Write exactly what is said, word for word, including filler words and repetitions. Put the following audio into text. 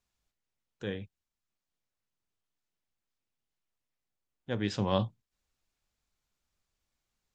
对，要比什么？